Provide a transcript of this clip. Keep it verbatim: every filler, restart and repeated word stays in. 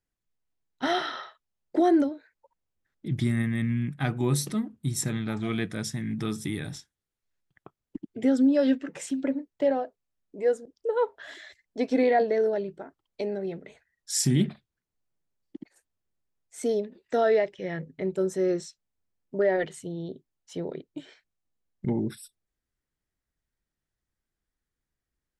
¡Ah! ¿Cuándo? Y vienen en agosto y salen las boletas en dos días. Dios mío, yo porque siempre me entero. Dios, no. Yo quiero ir al de Dua Lipa en noviembre. Sí, Sí, todavía quedan. Entonces voy a ver si, si voy. uf.